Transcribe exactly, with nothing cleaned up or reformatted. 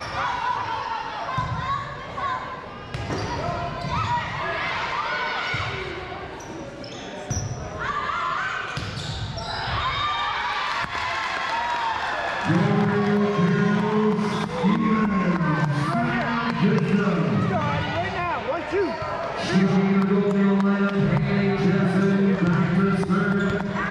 Shooting the goal in the line, Haley Jessen, back to serve.